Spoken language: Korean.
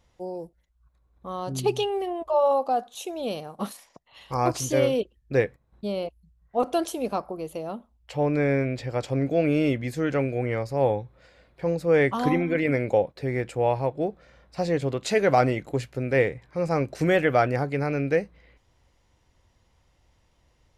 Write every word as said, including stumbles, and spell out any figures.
어, 책 음. 읽는 거가 취미예요. 아, 진짜요? 혹시, 네. 예, 어떤 취미 갖고 계세요? 저는 제가 전공이 미술 전공이어서 평소에 그림 아, 그리는 거 되게 좋아하고 사실 저도 책을 많이 읽고 싶은데 항상 구매를 많이 하긴 하는데